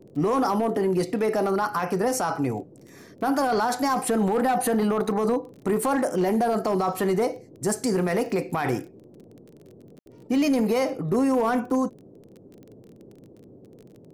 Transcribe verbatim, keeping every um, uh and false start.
Loan amount ನಿಮ್ಗೆ ಎಷ್ಟು ಬೇಕು ಅನ್ನೋದನ್ನ ಹಾಕಿದ್ರೆ ಸಾಕು ನೀವು. ನಂತರ ಲಾಸ್ಟ್ನೇ ಆಪ್ಷನ್, ಮೂರನೇ ಆಪ್ಷನ್ ಇಲ್ಲಿ ನೋಡ್ತಿರ್ಬೋದು, ಪ್ರಿಫರ್ಡ್ ಲೆಂಡರ್ ಅಂತ ಒಂದು ಆಪ್ಷನ್ ಇದೆ. ಜಸ್ಟ್ ಇದ್ರ ಮೇಲೆ ಕ್ಲಿಕ್ ಮಾಡಿ. ಇಲ್ಲಿ ನಿಮಗೆ ಡೂ ಯು ವಾಂಟ್ ಟು